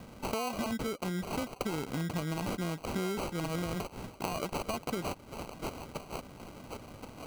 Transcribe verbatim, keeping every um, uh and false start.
four hundred fifty international cruise liners are expected